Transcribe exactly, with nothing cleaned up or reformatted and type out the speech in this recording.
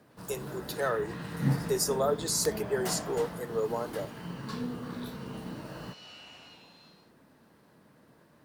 in Butare is the largest secondary school in Rwanda.